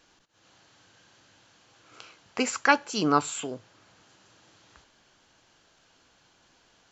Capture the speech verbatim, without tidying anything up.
ты скотина су